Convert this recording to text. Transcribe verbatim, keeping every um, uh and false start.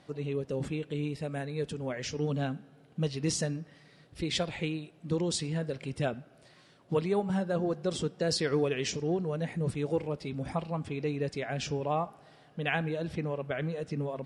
وتوفيقه ثمانية وعشرون مجلسا في شرح دروس هذا الكتاب، واليوم هذا هو الدرس التاسع والعشرون، ونحن في غرة محرم في ليلة عاشوراء من عام ألف وأربعمائة وأربعين